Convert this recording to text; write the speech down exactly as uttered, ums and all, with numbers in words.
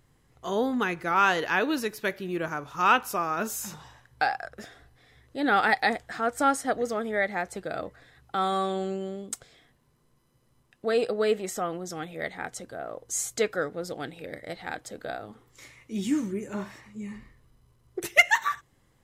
Oh my god, I was expecting you to have hot sauce. Uh, you know, I, I hot sauce was on here, it had to go. Um, Wa- Wavy Song was on here, it had to go. Sticker was on here, it had to go. You re- uh, yeah.